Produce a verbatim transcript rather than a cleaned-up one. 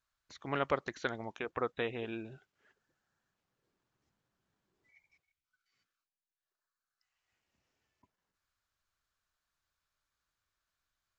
Es como la parte externa, como que protege el...